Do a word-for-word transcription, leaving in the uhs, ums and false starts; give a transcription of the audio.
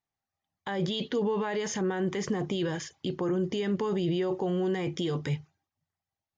Allí tuvo varias amantes nativas y por un tiempo vivió con una etíope.